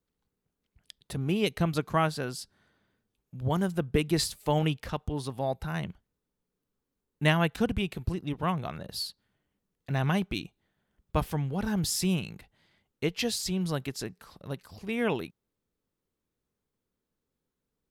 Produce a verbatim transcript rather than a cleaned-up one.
To me, it comes across as one of the biggest phony couples of all time. Now, I could be completely wrong on this, and I might be, but from what I'm seeing, it just seems like it's a like clearly